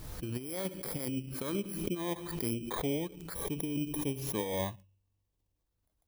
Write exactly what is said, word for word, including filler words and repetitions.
Wer kennt sonst noch den Code für den Tresor?